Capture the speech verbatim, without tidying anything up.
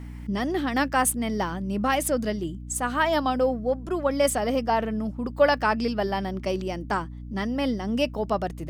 ನನ್ ಹಣಕಾಸನ್ನೆಲ್ಲ ನಿಭಾಯ್ಸೋದ್ರಲ್ಲಿ ಸಹಾಯ ಮಾಡೋ ಒಬ್ರು ಒಳ್ಳೆ ಸಲಹೆಗಾರರನ್ನು ಹುಡುಕೋಕ್ ಆಗ್ಲಿಲ್ವಲ ನನ್ಕೈಲಿ ಅಂತ ನನ್ಮೇಲ್ ನಂಗೇ ಕೋಪ ಬರ್ತಿದೆ.